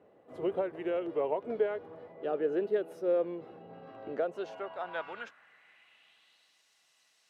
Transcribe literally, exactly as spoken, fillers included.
Zurück halt wieder über Rockenberg. Ja, wir sind jetzt ähm, ein ganzes Stück an der Bundesstraße.